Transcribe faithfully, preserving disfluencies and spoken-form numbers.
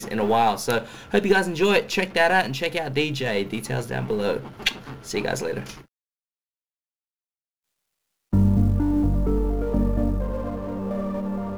in a while. So hope you guys enjoy it. Check that out and check out D J. Details down below. See you guys later.